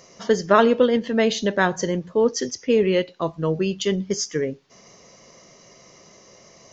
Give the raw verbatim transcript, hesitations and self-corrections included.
offers valuable information about an important period of Norwegian history.